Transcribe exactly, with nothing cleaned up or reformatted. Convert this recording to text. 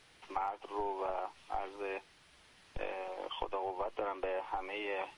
مرد رو و عرض خدا قوت دارم به همه